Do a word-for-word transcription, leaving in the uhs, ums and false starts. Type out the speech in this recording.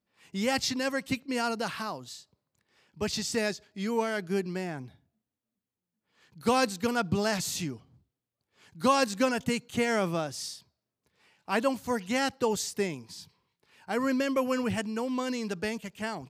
Yet she never kicked me out of the house. But she says, you are a good man. God's going to bless you. God's going to take care of us. I don't forget those things. I remember when we had no money in the bank account.